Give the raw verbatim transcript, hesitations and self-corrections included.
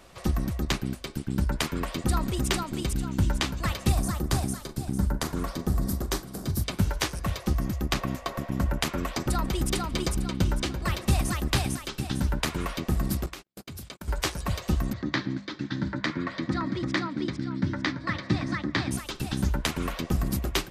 Jump beats, jump beats, jump beats, like this, like this, like this. Jump beats, jump beats, jump beats, like this, like this, like this. Jump beats, jump beats, jump beats, like this, like this, like this.